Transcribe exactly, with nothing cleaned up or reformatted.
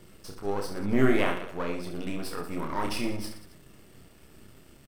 support us in a myriad of ways. You can leave us a review on iTunes.